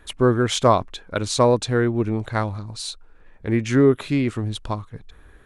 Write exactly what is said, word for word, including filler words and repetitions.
Asperger stopped at a solitary wooden cowhouse, and he drew a key from his pocket.